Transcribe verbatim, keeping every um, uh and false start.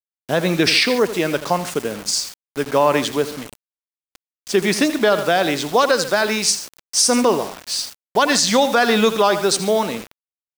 having the surety and the confidence that God is with me. So if you think about valleys, what does valleys symbolize? What does your valley look like this morning?